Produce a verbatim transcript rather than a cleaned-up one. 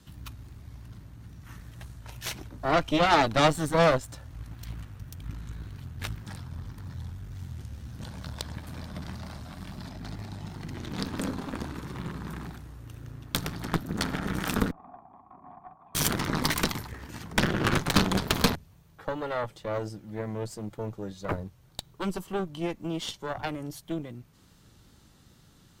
Ach ja, das ist es. Kommen auf, Charles, wir müssen pünktlich sein. Unser Flug geht nicht vor einen Stunde.